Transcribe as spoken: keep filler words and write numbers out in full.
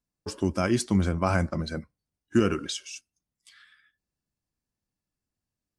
perustuu tämä istumisen vähentämisen hyödyllisyys.